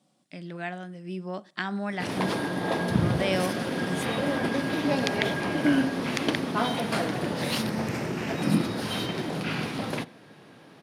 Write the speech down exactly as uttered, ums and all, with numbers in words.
el lugar donde vivo. Amo la gente que me rodeo. Vamos a